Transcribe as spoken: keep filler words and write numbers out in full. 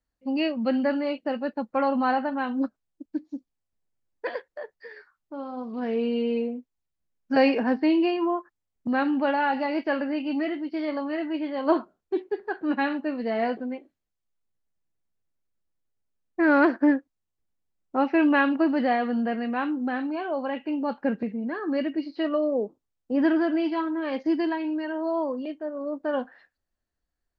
होंगे बंदर ने एक सर पे थप्पड़ और मारा था मैम को। ओ भाई, सही हंसेंगे ही वो। मैम बड़ा आगे आगे चल रही थी कि मेरे पीछे चलो मेरे पीछे चलो। मैम को बजाया उसने। हाँ। और फिर मैम को ही बजाया बंदर ने। मैम मैम यार ओवर एक्टिंग बहुत करती थी ना, मेरे पीछे चलो, इधर उधर नहीं जाना है, सीधे लाइन में रहो, ये करो वो करो।